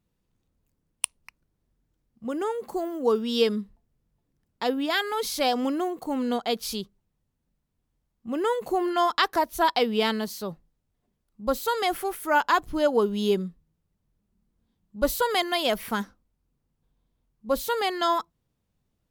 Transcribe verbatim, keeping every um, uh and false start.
Mununkum wɔ wiem. Awia no hyɛ mununkum no akyi. Mununkum no akata awia no so. Bosome foforɔ apue wɔ wiem. Bosome no yɛ fa. Bosome no